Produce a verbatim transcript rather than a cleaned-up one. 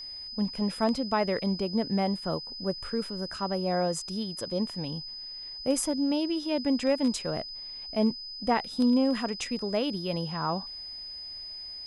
When confronted by their indignant menfolk with proof of the caballero's deeds of infamy, they said maybe he had been driven to it, and that he knew how to treat a lady anyhow.